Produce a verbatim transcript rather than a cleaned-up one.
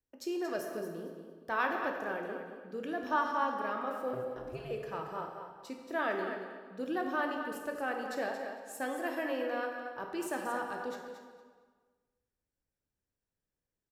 प्राचीनवस्तूनि, ताडपत्राणि, दुर्लभाः ग्रामोफोन् अभिलेखाः, चित्राणि, दुर्लभानि पुस्तकानि च सङ्ग्रहणेन अपि सः अतुष्ट